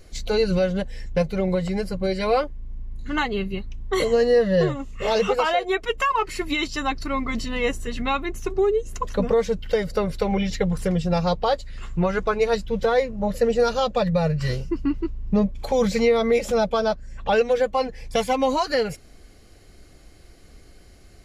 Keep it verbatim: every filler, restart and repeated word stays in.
Czy to jest ważne, na którą godzinę, co powiedziała? Ona nie wie. Ona nie wie. Ale, Ale nie pytała przy wjeździe, na którą godzinę jesteśmy, a więc to było nieistotne. Tylko proszę tutaj w tą, w tą uliczkę, bo chcemy się nachapać. Może pan jechać tutaj, bo chcemy się nachapać bardziej. No kurczę, nie ma miejsca na pana, ale może pan za samochodem.